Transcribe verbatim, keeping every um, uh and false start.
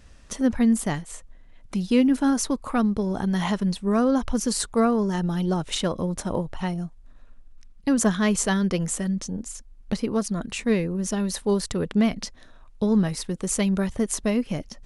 To the princess, the universe will crumble and the heavens roll up as a scroll ere my love shall alter or pale. It was a high-sounding sentence, but it was not true, as I was forced to admit, almost with the same breath that spoke it.